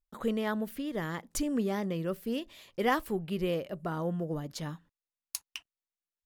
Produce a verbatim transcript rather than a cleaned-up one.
Thĩinĩ ya mũbira, timu ya Nairobi ĩrabungire bao mũgwanja.